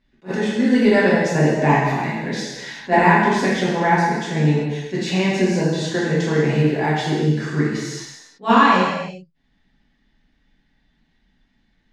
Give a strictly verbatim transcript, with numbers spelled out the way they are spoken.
But there's really good evidence that it backfires, that after sexual harassment training, the chances of discriminatory behavior actually increase. Why?